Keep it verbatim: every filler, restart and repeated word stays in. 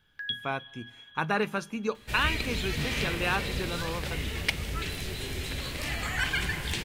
infatti, a dare fastidio anche ai suoi stessi alleati della nuova famiglia.